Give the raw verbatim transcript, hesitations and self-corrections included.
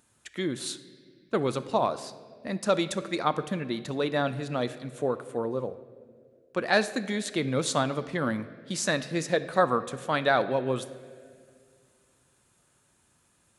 Goose. There was a pause, and Tubby took the opportunity to lay down his knife and fork for a little. But as the goose gave no sign of appearing, he sent his head carver to find out what was